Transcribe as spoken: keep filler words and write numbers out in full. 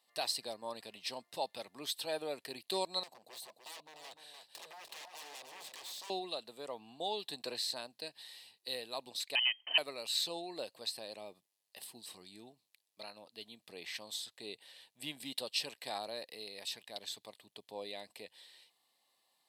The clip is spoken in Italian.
Fantastica armonica di John Popper, Blues Traveler, che ritornano con questo album Soul, davvero molto interessante. Eh, l'album Sky Traveler Soul, questa era A Fool for You, brano degli Impressions, che vi invito a cercare e a cercare soprattutto poi anche